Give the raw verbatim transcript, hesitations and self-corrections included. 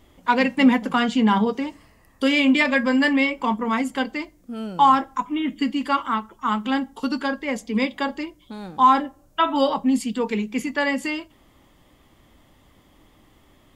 अगर इतने महत्वाकांक्षी ना होते तो ये इंडिया गठबंधन में कॉम्प्रोमाइज करते और अपनी स्थिति का आकलन खुद करते, एस्टिमेट करते और तब वो अपनी सीटों के लिए किसी तरह से